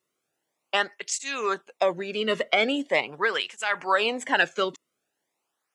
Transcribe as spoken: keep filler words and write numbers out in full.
and two, a reading of anything, really, because our brains kind of filter